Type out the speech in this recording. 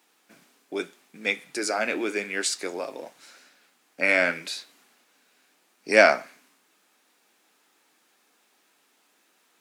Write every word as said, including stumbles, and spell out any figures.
with make design it within your skill level. And yeah,